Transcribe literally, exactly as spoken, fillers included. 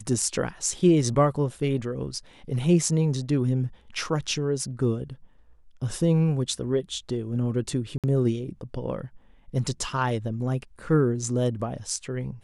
distress, he is Barkilphedro's in hastening to do him treacherous good, a thing which the rich do in order to humiliate the poor, and to tie them like curs led by a string.